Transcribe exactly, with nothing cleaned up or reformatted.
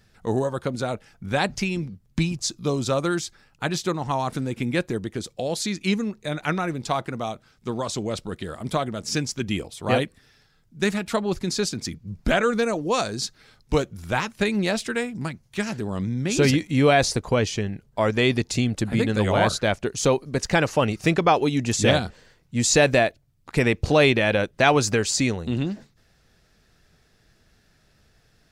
or whoever comes out, that team beats those others. I just don't know how often they can get there because all season, even, and I'm not even talking about the Russell Westbrook era. I'm talking about since the deals, right? Yep. They've had trouble with consistency. Better than it was, but that thing yesterday, my God, they were amazing. So you, you asked the question, are they the team to beat in the West are. after? So it's kind of funny. Think about what you just said. Yeah. You said that, okay, they played at a, that was their ceiling. Mm-hmm.